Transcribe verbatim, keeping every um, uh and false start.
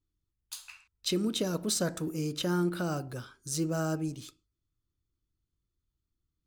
Kimu kyakusatu ekyankaaga ziba abiri.